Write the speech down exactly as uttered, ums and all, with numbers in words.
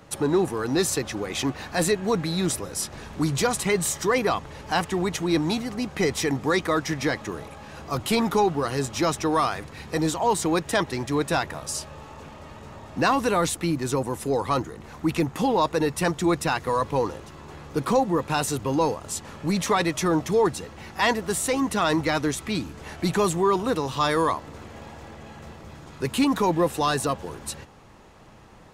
maneuver in this situation, as it would be useless. We just head straight up, after which we immediately pitch and break our trajectory. A king cobra has just arrived and is also attempting to attack us. Now that our speed is over four hundred, we can pull up and attempt to attack our opponent. The cobra passes below us. We try to turn towards it and at the same time gather speed because we're a little higher up. The king cobra flies upwards.